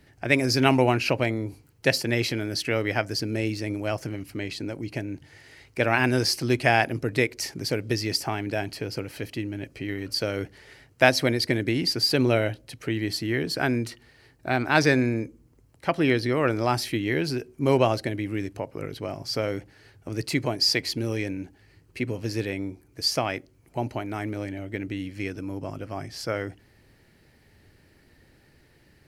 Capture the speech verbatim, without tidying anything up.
I think as the number one shopping destination in Australia, we have this amazing wealth of information that we can get our analysts to look at and predict the sort of busiest time down to a sort of fifteen minute period. So that's when it's going to be. So similar to previous years. And um, as in a couple of years ago or in the last few years, mobile is going to be really popular as well. So of the two point six million people visiting the site, one point nine million are going to be via the mobile device. So